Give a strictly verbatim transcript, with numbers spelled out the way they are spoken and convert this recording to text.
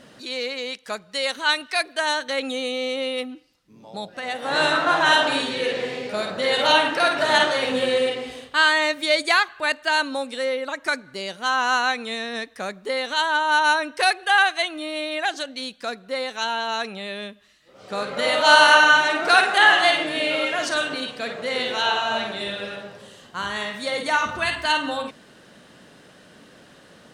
Ye, coq des rangs, coq d'araignée. Mon père m'a marié, coq des rangs, coq d'araignée. À un vieillard pointe à mon gré, la coque des ragnes, coque des ragnes, coque d'araignée, la jolie coque des ragnes. Coque des ragnes, coque d'araignée, la jolie coque des ragnes. À un vieillard pointe à mon gré.